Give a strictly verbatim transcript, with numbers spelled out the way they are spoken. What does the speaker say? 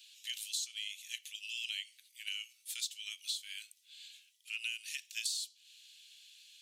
Beautiful sunny April morning, you know, festival atmosphere, and then hit this